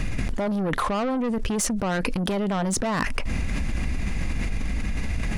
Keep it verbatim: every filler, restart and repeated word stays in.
Then he would crawl under the piece of bark and get it on his back.